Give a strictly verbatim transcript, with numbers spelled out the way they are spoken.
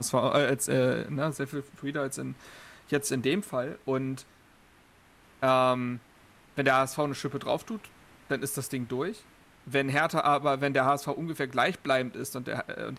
Das war als, äh, ne, sehr viel fluider als in, jetzt in dem Fall. Und ähm, wenn der H S V eine Schippe drauf tut, dann ist das Ding durch. Wenn Hertha aber, wenn der H S V ungefähr gleichbleibend ist und der, äh,